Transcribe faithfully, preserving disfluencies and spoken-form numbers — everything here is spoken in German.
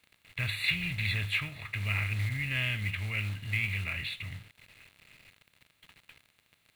Das Ziel dieser Zucht waren Hühner mit hoher Legeleistung.